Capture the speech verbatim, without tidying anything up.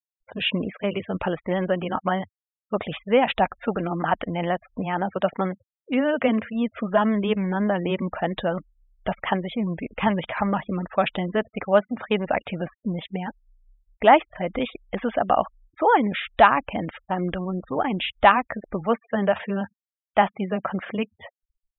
zwischen Israelis und Palästinensern, die nochmal wirklich sehr stark zugenommen hat in den letzten Jahren, also dass man irgendwie zusammen nebeneinander leben könnte, das kann sich irgendwie, kann sich kaum noch jemand vorstellen, selbst die größten Friedensaktivisten nicht mehr. Gleichzeitig ist es aber auch so eine starke Entfremdung und so ein starkes Bewusstsein dafür, dass dieser Konflikt